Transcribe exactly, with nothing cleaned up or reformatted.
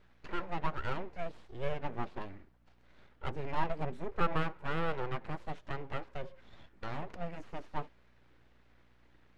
Kam aber eigentlich jede Woche. Als ich neulich im Supermarkt war und an der Kasse stand, dachte ich, eigentlich ist das doch